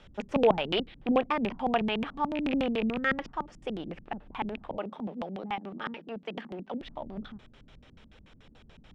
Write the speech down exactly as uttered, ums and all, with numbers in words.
สวยมูดแอนด์โทนในห้องดีมากชอบสีแบบแพนโทนของโรงแรมมากจริงๆค่ะต้องชมค่ะ